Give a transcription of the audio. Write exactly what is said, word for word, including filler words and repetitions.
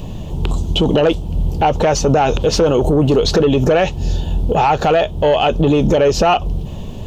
tuug dhalay aabkaas hadaa isagana uu kugu jiro iska delete garee waxa kale oo aad delete gareysaa